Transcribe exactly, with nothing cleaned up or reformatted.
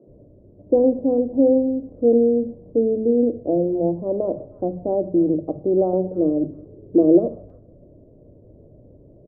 Zhang Qianping, Chun Suilin, and Muhammad Hassan bin Abdullah Manap.